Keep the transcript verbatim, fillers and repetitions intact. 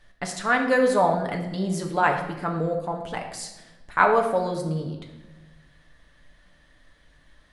As time goes on and the needs of life become more complex, power follows need.